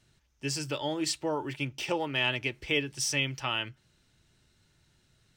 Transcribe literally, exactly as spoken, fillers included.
This is the only sport where you can kill a man and get paid at the same time.